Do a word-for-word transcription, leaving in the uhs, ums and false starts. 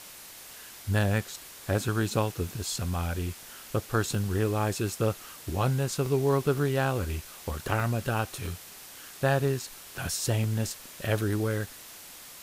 Next, as a result of this samadhi, the person realizes the oneness of the world of reality, or dharmadhatu, that is, the sameness everywhere